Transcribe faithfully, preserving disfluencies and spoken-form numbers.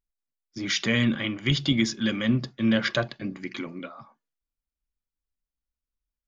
Sie stellen ein wichtiges Element in der Stadtentwicklung dar.